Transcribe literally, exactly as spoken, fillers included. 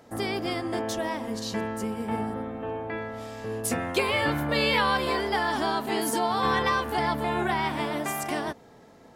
Sit in the trash you did. To give me all your love is all I've ever asked.